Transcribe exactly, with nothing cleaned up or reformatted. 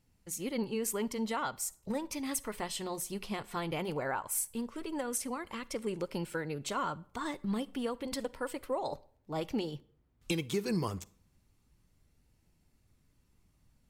You didn't use LinkedIn Jobs. LinkedIn has professionals you can't find anywhere else, including those who aren't actively looking for a new job, but might be open to the perfect role, like me. In a given month,